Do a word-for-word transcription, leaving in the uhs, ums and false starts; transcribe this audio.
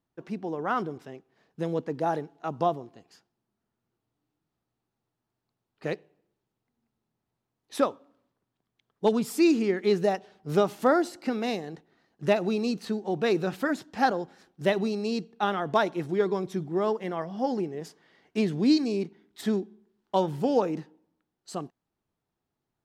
the people around him think than what the God in, above him thinks. Okay? So, what we see here is that the first command that we need to obey, the first pedal that we need on our bike if we are going to grow in our holiness, is we need to avoid something.